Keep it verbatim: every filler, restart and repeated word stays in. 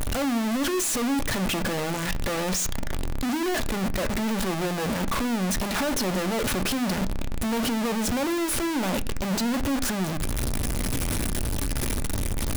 Oh, you little silly country girl, laughed Doris. You do not think that beautiful women are queens and hearts are their rightful kingdom, and they can get as many as they like and do what they please.